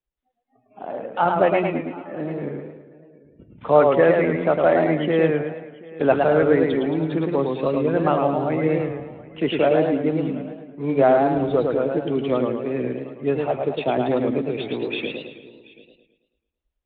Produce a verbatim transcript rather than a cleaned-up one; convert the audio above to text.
اولین کارکرد این سفر اینه که بالاخره رئیس جمهور میتونه با سایر مقام‌های کشور دیگه میگردن مذاکرات دو جانبه یا حتی چند جانبه داشته باشه.